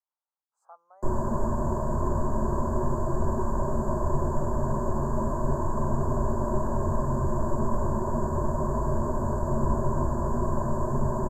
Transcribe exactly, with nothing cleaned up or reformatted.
साननाय